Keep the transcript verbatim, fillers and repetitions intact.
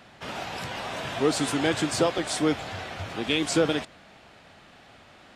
Of course, as we mentioned, Celtics with the game seven.